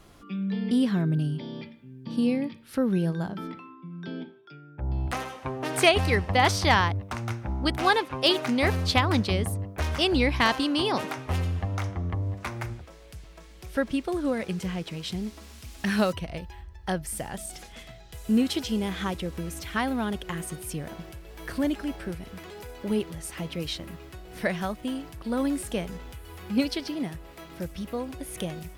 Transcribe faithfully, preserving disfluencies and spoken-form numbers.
eHarmony, here for real love. Take your best shot with one of eight Nerf challenges in your Happy Meal. For people who are into hydration, okay, obsessed, Neutrogena Hydro Boost Hyaluronic Acid Serum. Clinically proven, weightless hydration. For healthy, glowing skin, Neutrogena, for people with skin.